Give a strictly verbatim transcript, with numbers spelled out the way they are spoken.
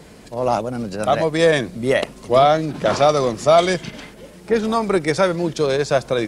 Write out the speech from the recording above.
Hola, buenas noches, Andrés. ¿Estamos bien? Bien. Juan Casado González, que es un hombre que sabe mucho de esas tradiciones.